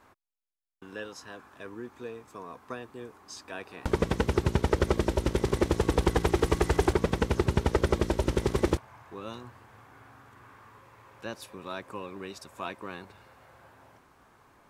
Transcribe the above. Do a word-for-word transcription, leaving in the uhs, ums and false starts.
Let us have a replay from our brand new Skycam. Well, that's what I call a race to five grand.